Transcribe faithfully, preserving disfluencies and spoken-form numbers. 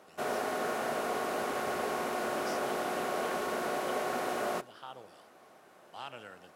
The hot oil monitor. The